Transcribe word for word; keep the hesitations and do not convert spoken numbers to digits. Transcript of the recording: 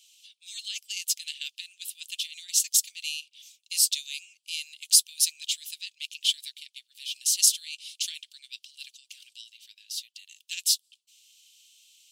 More likely it's going to happen with what the January sixth committee is doing in exposing the truth of it, making sure there can't be revisionist history, trying to bring about political accountability for those who did it. That's